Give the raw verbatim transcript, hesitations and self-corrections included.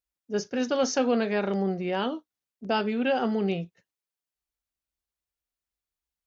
Després de la Segona Guerra Mundial, va viure a Munic.